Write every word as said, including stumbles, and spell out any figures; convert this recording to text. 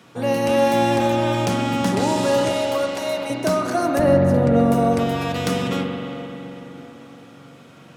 הוא מרים אותי מתוך המצולות.